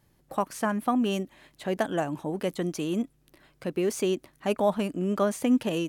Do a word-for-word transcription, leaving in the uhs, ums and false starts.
擴散方面取得良好嘅進展。佢表示喺過去五個星期